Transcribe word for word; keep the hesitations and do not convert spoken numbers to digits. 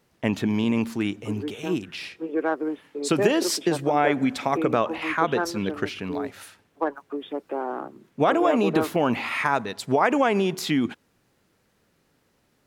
and to meaningfully engage. So this is why we talk about habits in the Christian life. Why do I need to form habits? Why do I need to